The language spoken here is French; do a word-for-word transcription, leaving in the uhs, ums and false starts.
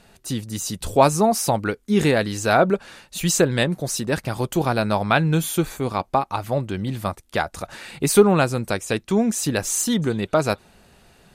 d'ici trois ans semble irréalisable. Suisse elle-même considère qu'un retour à la normale ne se fera pas avant deux mille vingt-quatre. Et selon la Sonntagszeitung, si la cible n'est pas atteinte,